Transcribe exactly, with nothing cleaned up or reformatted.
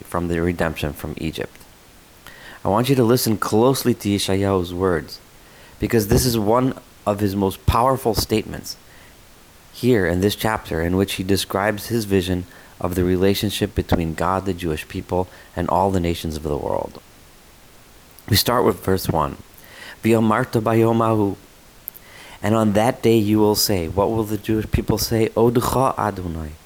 from the redemption from Egypt. I want you to listen closely to Yeshayahu's words, because this is one of his most powerful statements here in this chapter, in which he describes his vision of the relationship between God, the Jewish people, and all the nations of the world. We start with verse one. V'amarta bayom hahu. And on that day you will say, what will the Jewish people say? Odecha Adonai,